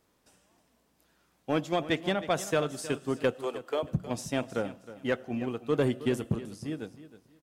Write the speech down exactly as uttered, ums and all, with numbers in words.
onde uma pequena parcela do setor que atua no campo concentra e acumula toda a riqueza produzida,